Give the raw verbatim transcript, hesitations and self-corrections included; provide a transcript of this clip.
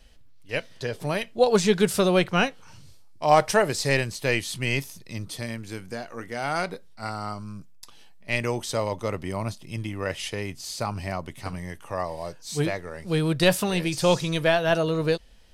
Yep, definitely. What was your good for the week, mate? Oh, Travis Head and Steve Smith in terms of that regard. Um, and also, I've got to be honest, Indy Rashid somehow becoming a Crow. It's staggering. We, we will definitely yes. be talking about that a little bit